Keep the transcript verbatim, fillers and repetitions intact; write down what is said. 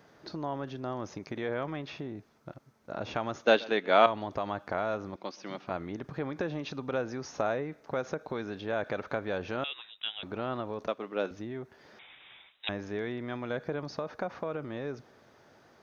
Muito nômade não, assim, queria realmente achar uma cidade legal, montar uma casa, uma- construir uma família, porque muita gente do Brasil sai com essa coisa de, ah, quero ficar viajando, ganhando grana, voltar pro Brasil. Mas eu e minha mulher queremos só ficar fora mesmo.